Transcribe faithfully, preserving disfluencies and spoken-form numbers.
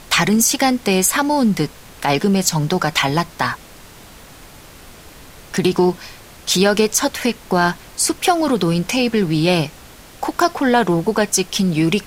다른 시간대에 사모은 듯 낡음의 정도가 달랐다. 그리고 기억의 첫 획과 수평으로 놓인 테이블 위에 코카콜라 로고가 찍힌 유리